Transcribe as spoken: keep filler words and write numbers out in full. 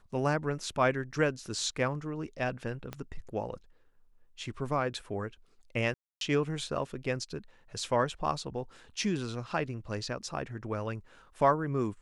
The labyrinth spider dreads the scoundrelly advent of the pick-wallet. She provides for it, and, to shield herself against it as far as possible, chooses a hiding place outside her dwelling, far removed